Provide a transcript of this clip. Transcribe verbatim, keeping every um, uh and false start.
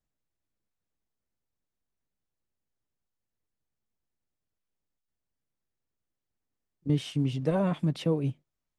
مش مش ده احمد شوقي؟